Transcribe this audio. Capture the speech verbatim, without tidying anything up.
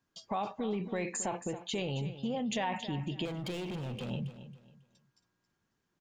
properly breaks up with Jane, he and Jackie begin dating again.